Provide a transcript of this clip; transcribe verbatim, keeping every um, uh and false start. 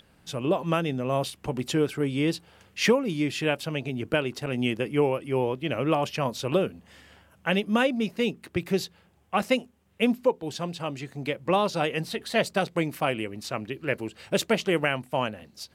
It's a lot of money in the last probably two or three years. Surely you should have something in your belly telling you that you're, you're you know, last chance saloon. And it made me think, because I think in football sometimes you can get blasé, and success does bring failure in some levels, especially around finance.